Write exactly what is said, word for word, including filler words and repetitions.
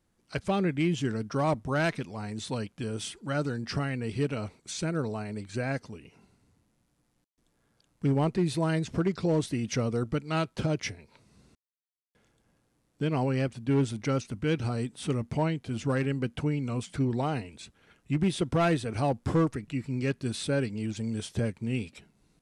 I found it easier to draw bracket lines like this rather than trying to hit a center line exactly. We want these lines pretty close to each other, but not touching. Then all we have to do is adjust the bit height so the point is right in between those two lines. You'd be surprised at how perfect you can get this setting using this technique.